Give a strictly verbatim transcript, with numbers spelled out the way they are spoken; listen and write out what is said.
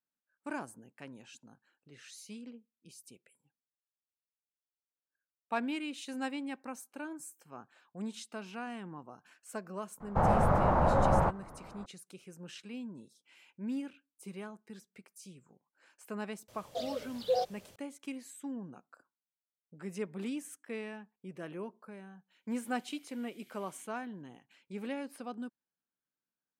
В разной, конечно, лишь силе и степени. По мере исчезновения пространства, уничтожаемого согласным действием бесчисленных технических измышлений, мир терял перспективу, становясь похожим на китайский рисунок, где близкое и далекое, незначительное и колоссальное являются в одной